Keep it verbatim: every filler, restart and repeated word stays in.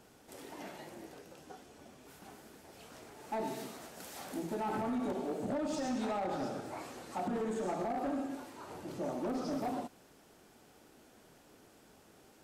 Allez, maintenant on est au prochain virage. Après, sur la droite, ou sur la gauche, je sais pas.